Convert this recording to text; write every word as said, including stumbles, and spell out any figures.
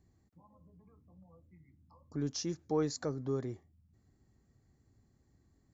включи в поисках дори